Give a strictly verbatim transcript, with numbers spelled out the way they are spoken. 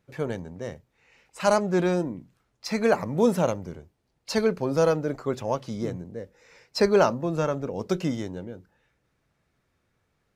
표현했는데, 사람들은 책을 안 본 사람들은, 책을 본 사람들은 그걸 정확히 이해했는데 책을 안 본 사람들은 어떻게 이해했냐면